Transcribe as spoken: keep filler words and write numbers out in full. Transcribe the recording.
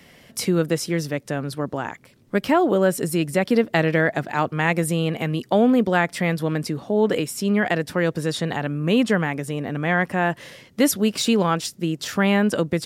Two of this year's victims were Black. Raquel Willis is the executive editor of Out Magazine and the only Black trans woman to hold a senior editorial position at a major magazine in America. This week, she launched the Trans Obituary